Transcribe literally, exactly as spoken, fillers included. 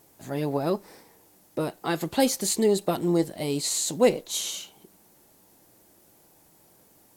very well. But I've replaced the snooze button with a switch.